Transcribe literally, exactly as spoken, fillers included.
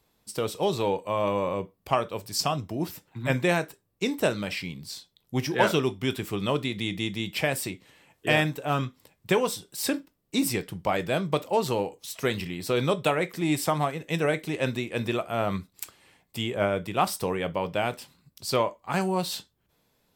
There was also a part of the Sun booth, mm-hmm. and they had Intel machines, which yeah. also look beautiful, no? The the the, the chassis. Yeah. And um, there was sim- easier to buy them, but also strangely, so not directly, somehow in- indirectly. And the and the um the uh, the last story about that. So I was